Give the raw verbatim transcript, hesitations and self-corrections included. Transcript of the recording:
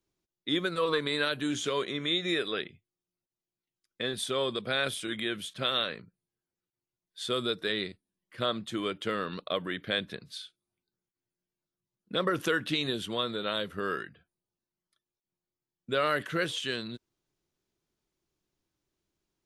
even though they may not do so immediately. And so the pastor gives time so that they come to a term of repentance. Number thirteen is one that I've heard. There are Christians